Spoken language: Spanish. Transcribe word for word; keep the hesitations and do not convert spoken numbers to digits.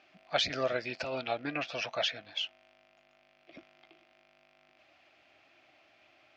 Ha sido reeditado en al menos dos ocasiones.